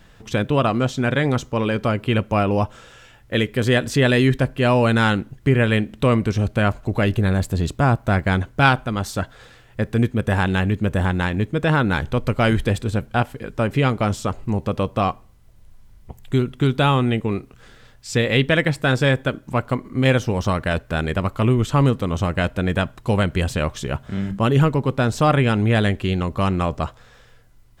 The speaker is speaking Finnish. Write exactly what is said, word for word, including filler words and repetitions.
Tuodaan myös sinne rengaspuolelle jotain kilpailua, eli siellä, siellä ei yhtäkkiä ole enää Pirellin toimitusjohtaja, kuka ikinä näistä siis päättääkään, päättämässä, että nyt me tehdään näin, nyt me tehdään näin, nyt me tehdään näin. Totta kai yhteistyössä F, tai Fian kanssa, mutta tota, kyllä, kyllä tämä on niin kuin, se ei pelkästään se, että vaikka Mersu osaa käyttää niitä, vaikka Lewis Hamilton osaa käyttää niitä kovempia seoksia, mm. vaan ihan koko tämän sarjan mielenkiinnon kannalta